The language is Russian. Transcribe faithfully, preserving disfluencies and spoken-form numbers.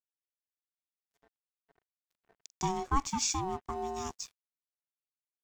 Ты не хочешь имя поменять?